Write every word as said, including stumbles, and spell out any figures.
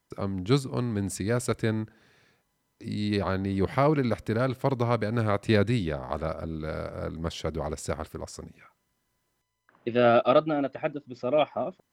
أم جزء من سياسة يعني يحاول الاحتلال فرضها بأنها اعتيادية على المشهد وعلى الساحة الفلسطينية؟ إذا أردنا أن نتحدث بصراحة